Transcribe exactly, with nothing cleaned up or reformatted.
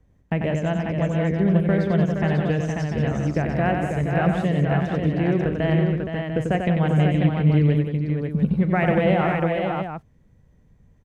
I guess that's when you're doing the first one, it's kind of just, you know, you got guts and gumption and that's what you do, but then the second one maybe you can do with right away, right away off.